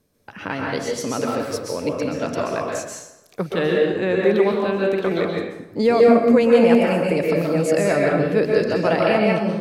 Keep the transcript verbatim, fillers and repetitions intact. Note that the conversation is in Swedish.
Heinrich som hade fötts på nittonhundratalet. Okej, det låter lite krångligt. Ja, poängen är att det inte är familjens överhuvud utan bara en